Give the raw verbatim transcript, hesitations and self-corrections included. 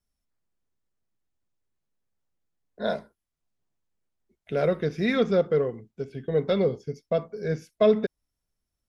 Ah, claro que sí, o sea, pero te estoy comentando, es, pa- es parte.